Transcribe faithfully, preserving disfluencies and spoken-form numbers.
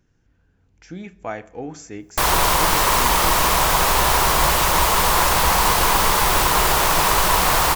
three five zero six.